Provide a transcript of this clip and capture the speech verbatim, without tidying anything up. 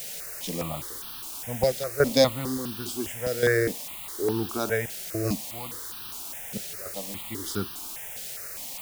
celălalt. În Bața Verde avem în desfășurare o lucrare cu un pod. Dacă aveți timp să